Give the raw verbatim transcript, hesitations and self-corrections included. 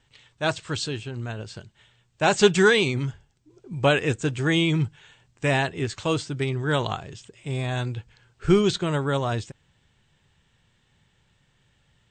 That's precision medicine. That's a dream, but it's a dream that is close to being realized. And who's going to realize that?